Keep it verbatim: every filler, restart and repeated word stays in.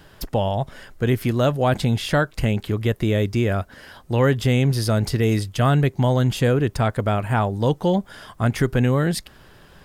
ball, but if you love watching Shark Tank, you'll get the idea. Laura James is on today's John McMullen Show to talk about how local entrepreneurs